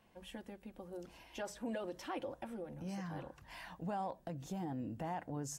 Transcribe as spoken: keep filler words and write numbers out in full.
I'm sure there are people who just who know the title. Everyone knows yeah. the title. Well, again, that was